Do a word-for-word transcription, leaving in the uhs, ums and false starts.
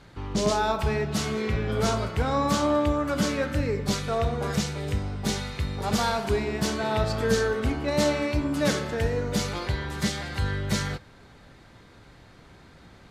Well, I'll bet you I'm gonna be a big star. I might win an Oscar, you can never tell.